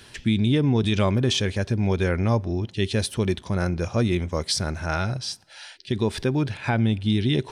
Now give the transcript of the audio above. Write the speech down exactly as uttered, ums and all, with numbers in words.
بینی مدیر عامل شرکت مدرنا بود که یکی از تولید کننده های این واکسن هست که گفته بود همه‌گیری